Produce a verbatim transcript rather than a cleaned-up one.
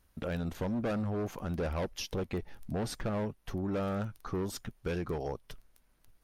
und einen Fernbahnhof an der Hauptstrecke Moskau–Tula–Kursk–Belgorod.